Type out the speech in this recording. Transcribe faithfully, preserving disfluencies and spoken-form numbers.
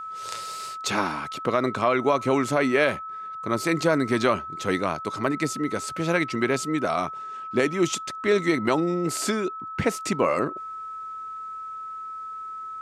자, 깊어가는 가을과 겨울 사이에 그런 센치하는 계절 저희가 또 가만히 있겠습니까? 스페셜하게 준비를 했습니다. 라디오쇼 특별기획 명스 페스티벌.